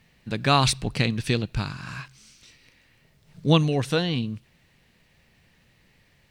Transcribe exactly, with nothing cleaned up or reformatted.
The gospel came to Philippi. One more thing.